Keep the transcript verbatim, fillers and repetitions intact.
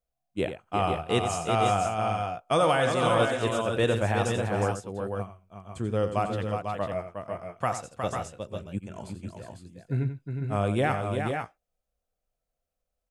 Yeah, yeah, uh, yeah. It's, uh, it's uh, otherwise, you know, it's, it's a bit of a hassle to work, to work uh, through their logic process, process, but, but you can also use that. Mm-hmm. Uh, yeah, uh, yeah.